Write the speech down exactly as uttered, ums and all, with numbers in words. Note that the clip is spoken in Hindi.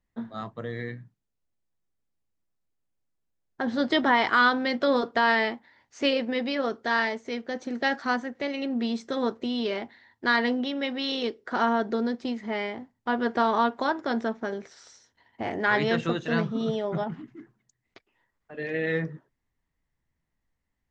बाप रे। अब सोचो भाई, आम में तो होता है, सेब में भी होता है, सेब का छिलका खा सकते हैं लेकिन बीज तो होती ही है। नारंगी में भी खा, दोनों चीज है। और बताओ, और कौन कौन सा फल है? वही तो नारियल सब सोच तो रहा नहीं हूँ। होगा। अरे